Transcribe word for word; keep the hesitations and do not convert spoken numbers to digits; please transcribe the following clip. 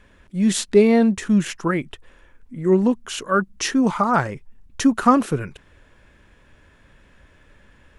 You stand too straight. Your looks are too high, too confident.